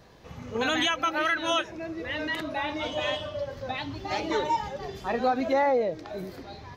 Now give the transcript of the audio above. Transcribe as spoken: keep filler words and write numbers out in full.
पूनम जी आपका फेवरेट बोल। Thank you. अरे तो अभी क्या है ये?